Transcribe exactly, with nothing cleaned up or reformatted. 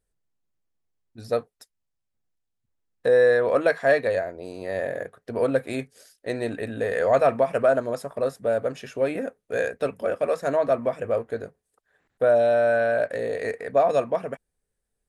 بالظبط. أه واقول لك حاجه يعني، أه كنت بقول لك ايه، ان ال- ال- القعاد على البحر بقى لما مثلا خلاص ب- بمشي شويه أه تلقائي خلاص هنقعد على البحر بقى وكده. ف آه، آه، بقعد على البحر